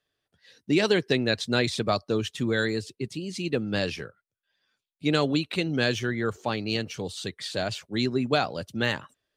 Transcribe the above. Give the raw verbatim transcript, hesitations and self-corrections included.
The other thing that's nice about those two areas, it's easy to measure. You know, we can measure your financial success really well. It's math.